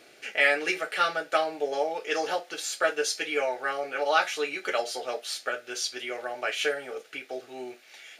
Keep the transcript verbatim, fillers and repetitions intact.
And leave a comment down below. It'll help to spread this video around. Well, actually, you could also help spread this video around by sharing it with people who